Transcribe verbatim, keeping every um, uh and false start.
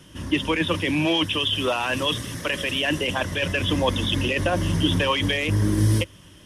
y es por eso que muchos ciudadanos preferían dejar perder su motocicleta, y usted hoy ve